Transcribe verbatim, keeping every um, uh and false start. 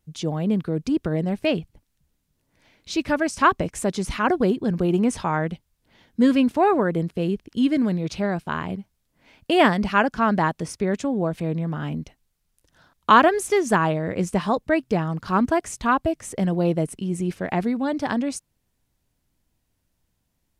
join and grow deeper in their faith. She covers topics such as how to wait when waiting is hard, moving forward in faith even when you're terrified, and how to combat the spiritual warfare in your mind. Autumn's desire is to help break down complex topics in a way that's easy for everyone to understand.